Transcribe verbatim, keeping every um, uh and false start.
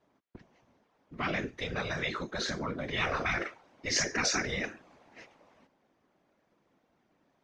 Valentina le dijo que se volverían a ver y se casarían.